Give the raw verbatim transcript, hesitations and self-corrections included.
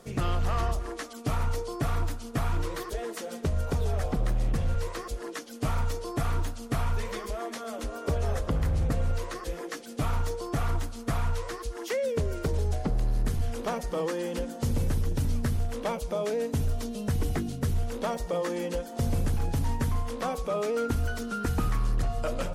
Uh-huh. Papa winner, Papa win, Papa winner, Papa win. Uh-uh.